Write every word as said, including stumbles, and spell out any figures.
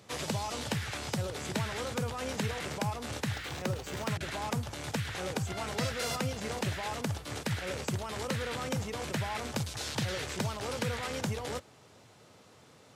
at the bottom. Hey, look, you want a little bit of onions, you don't at the bottom. Hey, look, you want at the bottom. Hey, look, you want a little bit of onions, you don't at the bottom. Hey, look, you want a little bit of onions, you don't at the bottom. Hey, look, you want a little bit of onions, you don't.